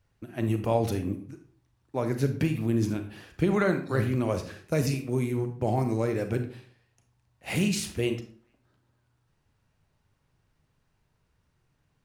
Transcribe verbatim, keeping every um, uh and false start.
and you're bolting, like it's a big win, isn't it? People don't recognise. They think, well, you were behind the leader, but he spent